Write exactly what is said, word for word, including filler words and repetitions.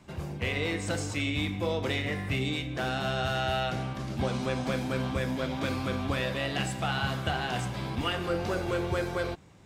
Es así, pobrecita. Mueve, mueve, mueve, mueve, mueve, mueve, mueve las patas. Mueve, mueve, mueve, mueve, mueve.